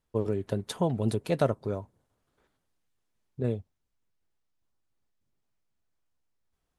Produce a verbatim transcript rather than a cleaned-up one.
그거를 일단 처음 먼저 깨달았고요. 네,